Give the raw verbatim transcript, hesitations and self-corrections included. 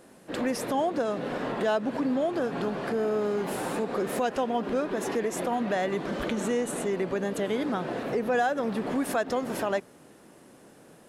Tous les stands, il y a beaucoup de monde, donc il euh, faut, faut attendre un peu parce que les stands, bah, les plus prisés, c'est les bois d'intérim. Et voilà, donc du coup, il faut attendre, il faut faire la